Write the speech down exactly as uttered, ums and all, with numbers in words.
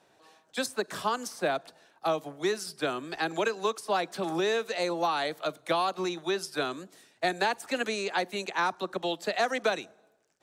Just the concept of wisdom and what it looks like to live a life of godly wisdom. And that's gonna be, I think, applicable to everybody.